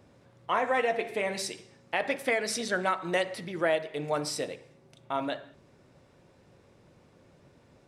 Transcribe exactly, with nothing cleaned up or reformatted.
I write epic fantasy. Epic fantasies are not meant to be read in one sitting. Um,